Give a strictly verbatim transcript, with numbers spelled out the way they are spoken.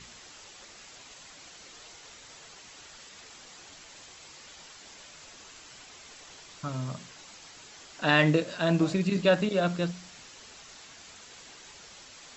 हाँ। And and दूसरी चीज़ क्या थी आप क्या?